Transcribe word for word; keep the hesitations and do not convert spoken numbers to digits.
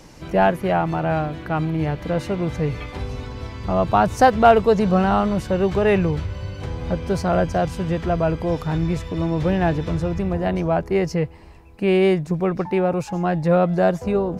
ત્યારથી આ મારા કામની યાત્રા શરૂ થઈ। આવા પાંચ સાત બાળકોથી ભણાવવાનું શરૂ કરેલું। આજ તો સાડા ચારસો જેટલા બાળકો ખાનગી સ્કૂલોમાં ભણ્યા છે। પણ સૌથી મજાની વાત એ છે કે ઝૂંપડપટ્ટીવાળો સમાજ જવાબદાર થયો,